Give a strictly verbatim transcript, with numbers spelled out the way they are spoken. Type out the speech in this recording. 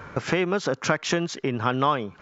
Famous attractions in Hanoi.